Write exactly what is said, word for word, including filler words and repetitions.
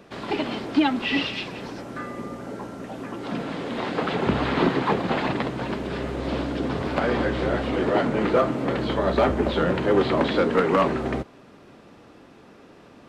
Look at this damn... Shh. I think I should actually wrap things up. As far as I'm concerned, it was all said very well.